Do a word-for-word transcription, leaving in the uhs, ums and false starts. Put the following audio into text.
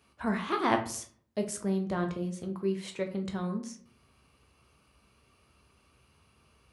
Perhaps, exclaimed Dantes in grief stricken tones.